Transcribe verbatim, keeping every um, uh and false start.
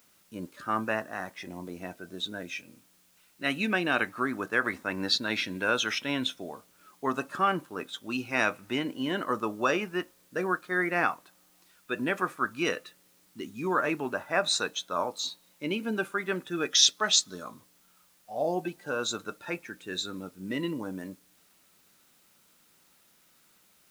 in combat action on behalf of this nation. Now, you may not agree with everything this nation does or stands for, or the conflicts we have been in, or the way that they were carried out. But never forget that you are able to have such thoughts, and even the freedom to express them, all because of the patriotism of men and women